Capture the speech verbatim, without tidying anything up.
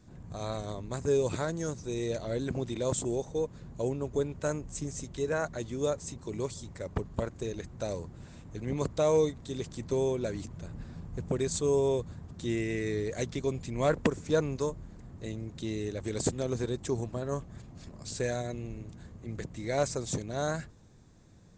A más de dos años de haberles mutilado su ojo, aún no cuentan sin siquiera ayuda psicológica por parte del Estado, el mismo Estado que les quitó la vista. Es por eso que hay que continuar porfiando en que las violaciones a los derechos humanos sean investigadas, sancionadas